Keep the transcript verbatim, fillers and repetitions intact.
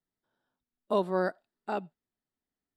over a